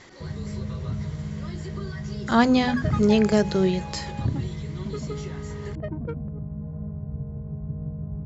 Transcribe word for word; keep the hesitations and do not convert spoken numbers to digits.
Аня негодует.